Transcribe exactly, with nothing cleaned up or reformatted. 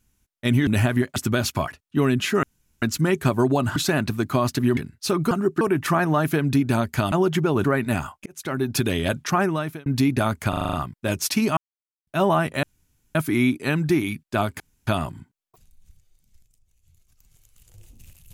And here to have your, the best part, your insurance may cover one hundred percent of the cost of your, so go to try life M D dot com. Eligibility right now. Get started today at try life M D dot com. That's T R L I F E M D dot com.